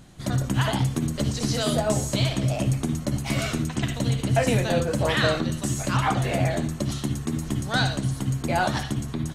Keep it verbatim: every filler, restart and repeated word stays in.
It's just, just so, so big. big. I can't believe it. It's I don't even so know if this whole thing is like out there. Gross. Yep.